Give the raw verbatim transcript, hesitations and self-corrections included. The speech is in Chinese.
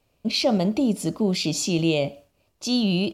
圣门弟子故事系列，基于